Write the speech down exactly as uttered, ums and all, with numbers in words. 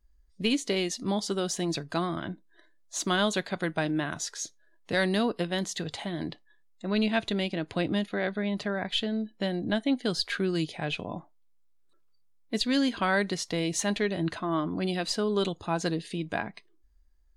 These days, most of those things are gone. Smiles are covered by masks. There are no events to attend. And when you have to make an appointment for every interaction, then nothing feels truly casual. It's really hard to stay centered and calm when you have so little positive feedback.